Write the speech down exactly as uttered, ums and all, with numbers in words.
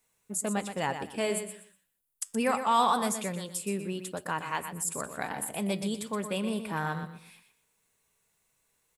so much for that, because we are all on this journey to reach what God has in store for us, and the detours they may come